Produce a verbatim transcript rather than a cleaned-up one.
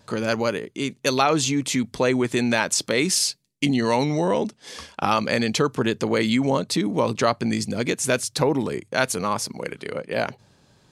or that what it, it allows you to play within that space in your own world um, and interpret it the way you want to while dropping these nuggets. That's totally, that's an awesome way to do it. Yeah.